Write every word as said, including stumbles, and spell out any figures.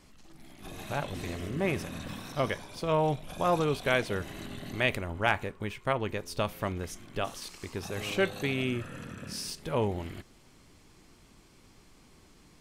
That would be amazing. Okay, so while those guys are making a racket, we should probably get stuff from this dust, because there should be stone.